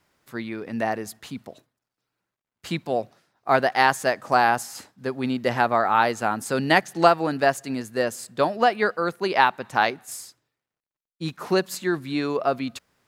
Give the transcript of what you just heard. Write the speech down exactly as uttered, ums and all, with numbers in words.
for you, and that is people. People are the asset class that we need to have our eyes on. So next level investing is this. Don't let your earthly appetites eclipse your view of eternity.